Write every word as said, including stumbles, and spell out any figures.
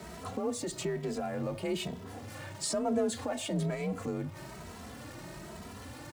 closest to your desired location. Some of those questions may include,